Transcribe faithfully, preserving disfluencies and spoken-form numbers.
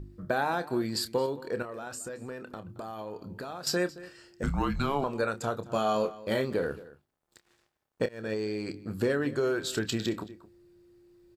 Back, we spoke in our last segment about gossip, and right now I'm going to talk about anger and a very good strategic